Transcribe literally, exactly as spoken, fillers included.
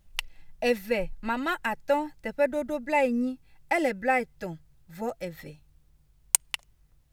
eve, mama atɔ̃, teƒeɖoɖo blaenyi, ele blaetɔ̃ vɔ eve.